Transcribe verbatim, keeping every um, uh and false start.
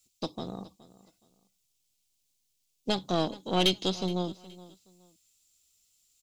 だかな。なんか割とその